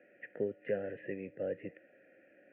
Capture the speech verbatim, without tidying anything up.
इसको चार से विभाजित